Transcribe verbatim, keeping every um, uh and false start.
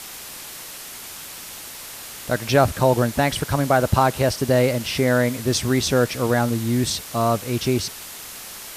Doctor Jeff Kulgren, thanks for coming by the podcast today and sharing this research around the use of H A C